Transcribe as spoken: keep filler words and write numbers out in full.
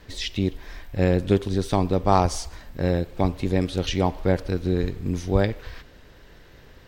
Existir uh, da utilização da base uh, quando tivemos a região coberta de nevoeiro.